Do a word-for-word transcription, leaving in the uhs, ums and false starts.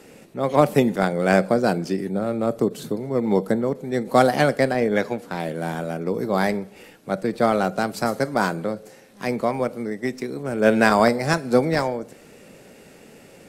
nó có thỉnh thoảng là có giản dị nó nó tụt xuống một, một cái nốt, nhưng có lẽ là cái này là không phải là là lỗi của anh, mà tôi cho là tam sao thất bản thôi. Anh có một cái chữ mà lần nào anh hát giống nhau